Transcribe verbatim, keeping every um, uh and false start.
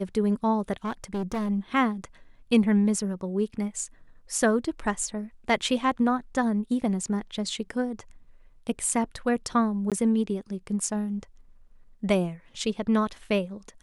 of doing all that ought to be done had, in her miserable weakness, so depressed her that she had not done even as much as she could, except where Tom was immediately concerned. There she had not failed,